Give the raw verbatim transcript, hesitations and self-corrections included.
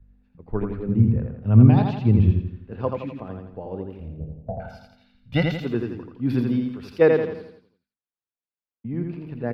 according to Indeed data, and a matching engine that helps you find quality candidates fast. Ditch the busy work. Use Indeed for schedules. You can connect